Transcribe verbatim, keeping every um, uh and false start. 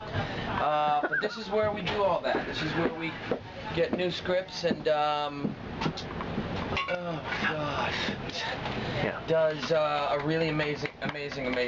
Uh, but this is where we do all that. This is where we get new scripts and, um, oh my God, yeah. does uh, a really amazing, amazing, amazing.